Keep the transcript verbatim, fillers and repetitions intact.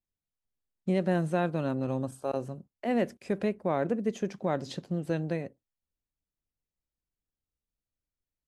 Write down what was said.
Yine benzer dönemler olması lazım. Evet, köpek vardı, bir de çocuk vardı çatının üzerinde.